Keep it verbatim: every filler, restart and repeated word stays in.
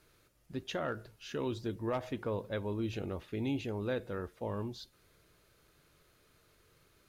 The chart shows the graphical evolution of Phoenician letter forms.